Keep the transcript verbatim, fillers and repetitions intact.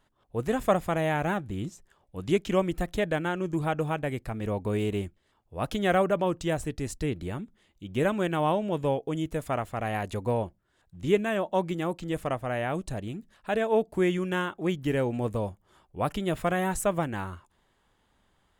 Hũthĩra barabara ya Rathis, ũthiĩ kilomita kenda na nuthu handũ ha ndagĩka mĩrongo ĩrĩ. Wakinya roundabout ya City Stadium, ingĩra mwena wa ũmotho ũnyite barabara ya Jogoo. Thiĩ nayo o nginya ũkinye barabara ya Outer Ring, harĩa ũkwĩyuna wĩingĩre ũmotho. Wakinya bara ya Savannah,